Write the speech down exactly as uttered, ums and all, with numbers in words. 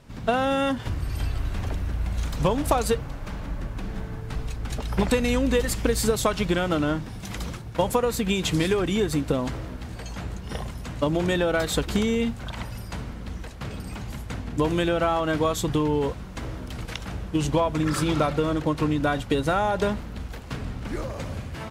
Ah, vamos fazer... Não tem nenhum deles que precisa só de grana, né? Vamos fazer o seguinte, melhorias então. Vamos melhorar isso aqui. Vamos melhorar o negócio do... Dos goblinzinhos dá dano contra unidade pesada.